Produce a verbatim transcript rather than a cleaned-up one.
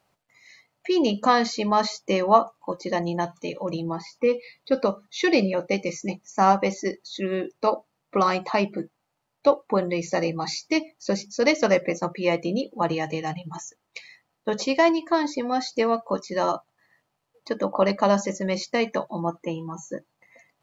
P に関しましてはこちらになっておりまして、ちょっと種類によってですね、サービスするとブラインドタイプと分類されまして、それぞれ別の ピーアイディー に割り当てられます。違いに関しましてはこちら、ちょっとこれから説明したいと思っています。